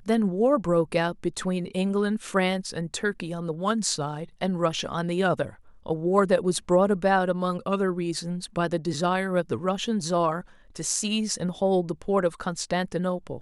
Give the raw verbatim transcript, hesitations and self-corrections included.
Then war broke out between England, France, and Turkey on the one side and Russia on the other, a war that was brought about, among other reasons, by the desire of the Russian Tsar to seize and hold the port of Constantinople.